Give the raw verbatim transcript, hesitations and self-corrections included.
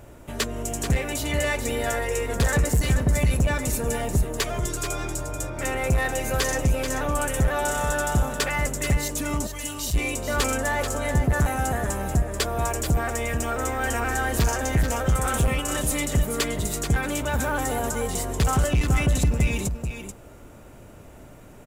Maybe she like me already. The diamonds sleeping pretty got me so heavy. Man, they got me so heavy and I want it all. Bad bitch too, she don't like when I go out and find me another one. I always find me another one. I'm trading attention for riches. I need my high, all digits. All of you bitches can eat it.